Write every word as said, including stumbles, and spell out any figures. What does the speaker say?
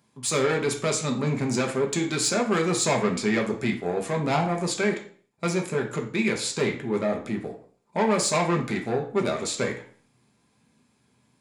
Absurd is President Lincoln's effort to dissever the sovereignty of the people from that of the state, as if there could be a state without a people, or a sovereign people without a state.